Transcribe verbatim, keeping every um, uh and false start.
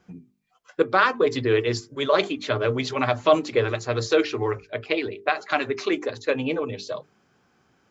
The bad way to do it is we like each other, we just want to have fun together, let's have a social or a, a ceilidh. That's kind of the clique that's turning in on yourself.